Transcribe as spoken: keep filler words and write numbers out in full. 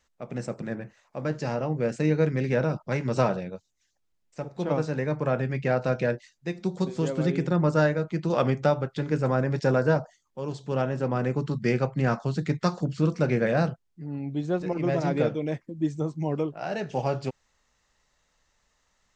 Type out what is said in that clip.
अपने सपने में। अब मैं चाह रहा हूँ वैसा ही अगर मिल गया ना भाई, मजा आ जाएगा। सबको अच्छा। पता चलेगा पुराने में क्या था क्या। देख तू खुद सही है सोच, तुझे भाई। कितना मजा आएगा कि तू अमिताभ बच्चन के जमाने में चला जा, और उस पुराने जमाने को तू देख अपनी आंखों से, कितना खूबसूरत लगेगा यार। बिजनेस मॉडल बना इमेजिन दिया कर। तूने बिजनेस मॉडल। अरे बहुत